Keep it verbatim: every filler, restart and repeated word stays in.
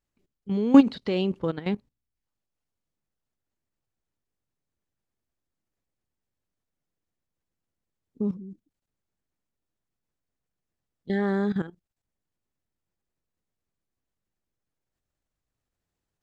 Muito tempo, né. Uhum. Aham.